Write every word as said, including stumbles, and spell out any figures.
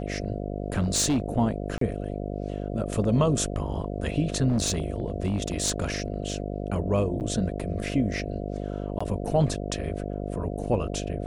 can see quite clearly that for the most part the heat and zeal of these discussions arose in the confusion of a quantitative for a qualitative